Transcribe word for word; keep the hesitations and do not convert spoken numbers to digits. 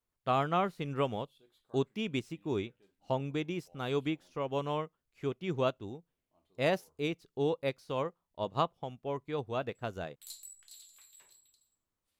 Turner চিণ্ড্ৰমত অতি বেছিকৈ সংবেদী স্নায়ৱিক শ্ৰৱণৰ ক্ষতি হোৱাটো এছ এইচ অ' এক্সৰ অভাৱ সম্পৰ্কীয় হোৱা দেখা যায়।